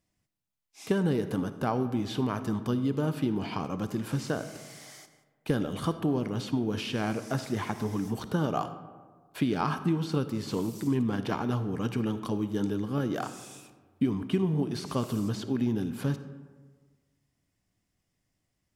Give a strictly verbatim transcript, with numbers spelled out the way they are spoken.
كان يتمتع بسمعة طيبة في محاربة الفساد. كان الخط والرسم والشعر أسلحته المختارة في عهد أسرة سونغ، مما جعله رجلا قويا للغاية يمكنه إسقاط المسؤولين الفاسدين